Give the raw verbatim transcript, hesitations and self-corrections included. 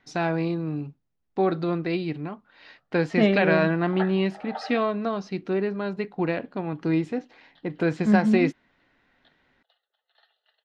saben por dónde ir, ¿no? Entonces, claro, dan Sí. una mini descripción, no, si tú eres más de curar, como tú dices, entonces haces, Ujú.